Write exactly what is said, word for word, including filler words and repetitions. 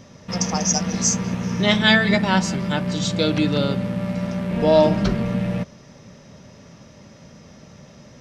Five seconds. Nah, I already got past him. I have to just go do the wall.